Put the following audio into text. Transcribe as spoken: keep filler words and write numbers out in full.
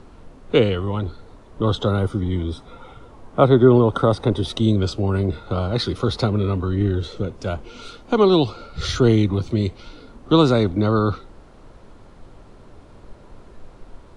Hey everyone, North Star Knife Reviews. Out here doing a little cross-country skiing this morning. Uh, actually, first time in a number of years, but uh, have my little Schrade with me. Realize I have never